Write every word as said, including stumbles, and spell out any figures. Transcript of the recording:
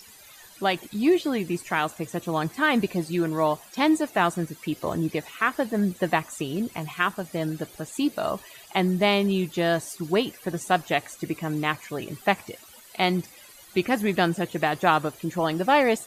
Like, usually these trials take such a long time because you enroll tens of thousands of people and you give half of them the vaccine and half of them the placebo, and then you just wait for the subjects to become naturally infected. And because we've done such a bad job of controlling the virus,